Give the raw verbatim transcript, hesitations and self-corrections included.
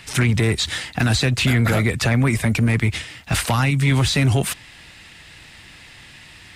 three dates. And I said to you and Greg at the time, what are you thinking, maybe a five, you were saying, hopefully?